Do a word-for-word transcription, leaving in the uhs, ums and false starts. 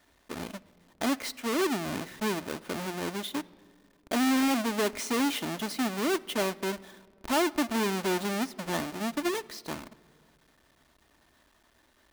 an extraordinary feedback from the leadership, and he had the vexation to see Lord Chelford palpably engaging Miss Brandon for the next time.